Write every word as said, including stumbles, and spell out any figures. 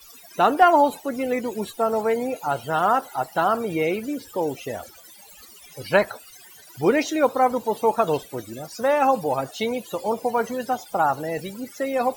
Tam dal Hospodin lidu ustanovení a řád a tam jej vyzkoušel. Řekl, budeš-li opravdu poslouchat Hospodina, svého Boha, činit, co on považuje za správné, řídit se jeho